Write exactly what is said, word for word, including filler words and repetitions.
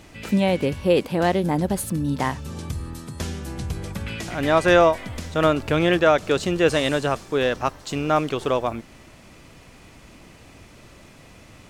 분야에 대해 대화를 나눠봤습니다. 안녕하세요. 저는 경일대학교 신재생 에너지학부의 박진남 교수라고 합니다.